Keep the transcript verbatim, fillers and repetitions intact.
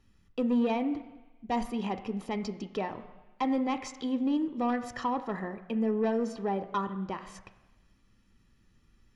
In the end, Bessie had consented to go, and the next evening Lawrence called for her in the rose-red autumn dusk.